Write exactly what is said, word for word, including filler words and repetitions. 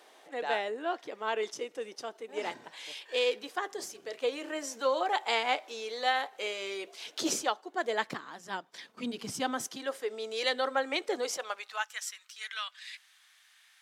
È da. bello chiamare il centodiciotto in diretta. E di fatto sì, perché il resdor è il eh, chi si occupa della casa, quindi che sia maschile o femminile. Normalmente noi siamo abituati a sentirlo